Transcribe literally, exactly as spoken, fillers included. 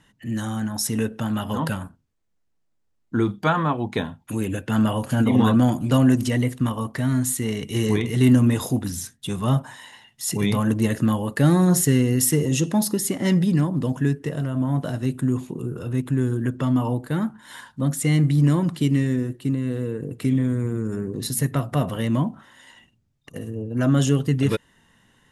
Non, non, c'est le pain non? marocain. Le pain marocain. Oui, le pain marocain, Dis-moi. normalement, dans le dialecte marocain, c'est, et- Oui, elle est nommée khoubz, tu vois. C'est, dans oui, le dialecte marocain, c'est, c'est, je pense que c'est un binôme, donc le thé à l'amande avec le, euh, avec le, le pain marocain. Donc, c'est un binôme qui ne, qui ne, qui ne se sépare pas vraiment. Euh, la majorité des